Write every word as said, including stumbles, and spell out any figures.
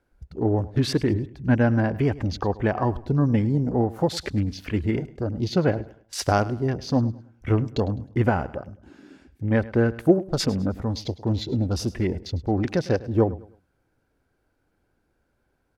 Och hur ser det ut med den vetenskapliga autonomin och forskningsfriheten i såväl Sverige som runt om i världen? Vi möter två personer från Stockholms universitet som på olika sätt jobbar